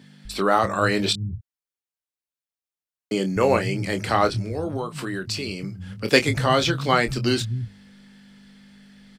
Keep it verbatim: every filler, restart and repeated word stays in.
throughout our industry annoying and cause more work for your team, but they can cause your client to lose